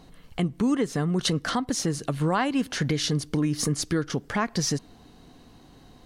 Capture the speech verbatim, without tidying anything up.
And Buddhism, which encompasses a variety of traditions, beliefs, and spiritual practices,